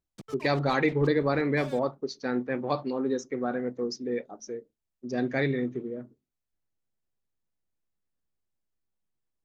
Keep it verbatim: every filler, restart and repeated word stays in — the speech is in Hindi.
क्योंकि आप गाड़ी घोड़े के बारे में भैया बहुत कुछ जानते हैं, बहुत नॉलेज है इसके बारे में, तो इसलिए आपसे जानकारी लेनी थी भैया।